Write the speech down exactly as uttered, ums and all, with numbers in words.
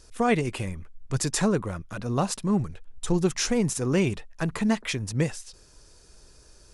Friday came, but a telegram at the last moment told of trains delayed and connections missed.